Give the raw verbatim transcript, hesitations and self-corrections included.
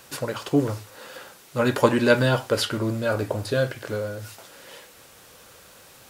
On les retrouve dans les produits de la mer parce que l'eau de mer les contient et puis que le...